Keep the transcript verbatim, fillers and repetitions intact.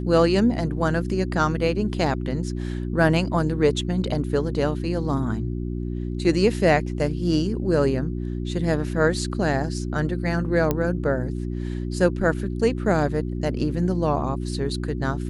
William and one of the accommodating captains running on the Richmond and Philadelphia line, to the effect that he, William, should have a first-class Underground Railroad berth, so perfectly private that even the law officers could not